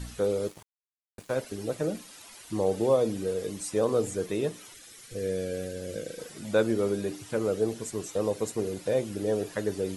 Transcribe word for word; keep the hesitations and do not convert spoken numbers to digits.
في كفاءة المكنة موضوع الصيانة الذاتية. ده بيبقى بالاتفاق ما بين قسم الصيانة وقسم الإنتاج، بنعمل حاجة زي